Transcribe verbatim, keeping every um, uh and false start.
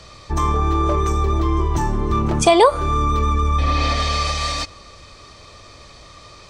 चलो।